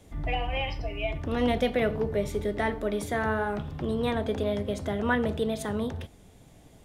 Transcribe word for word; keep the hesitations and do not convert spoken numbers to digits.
Pero ahora ya estoy bien. Bueno, no te preocupes, y total, por esa niña no te tienes que estar mal, me tienes a mí.